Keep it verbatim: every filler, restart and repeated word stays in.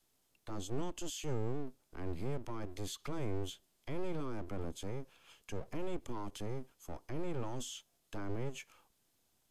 does not assume and hereby disclaims any liability to any party for any loss, damage,